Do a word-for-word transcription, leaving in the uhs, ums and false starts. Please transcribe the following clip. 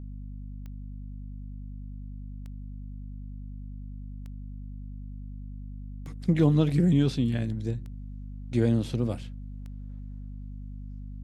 Çünkü onlara güveniyorsun yani bir de. Güven unsuru var.